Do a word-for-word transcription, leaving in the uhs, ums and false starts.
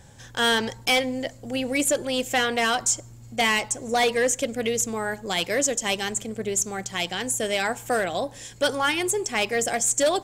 Um, and we recently found out that ligers can produce more ligers, or tigons can produce more tigons, so they are fertile. But lions and tigers are still